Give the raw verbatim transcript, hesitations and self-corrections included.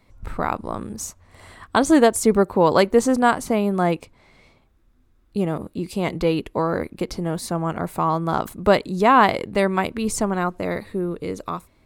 problems. Honestly, that's super cool. Like, this is not saying, like, you know, you can't date or get to know someone or fall in love. But yeah, there might be someone out there who is off